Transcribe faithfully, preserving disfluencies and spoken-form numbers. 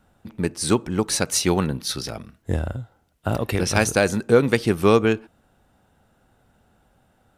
mit Subluxationen zusammen. Ja. Ah, okay. Das heißt, da sind irgendwelche Wirbel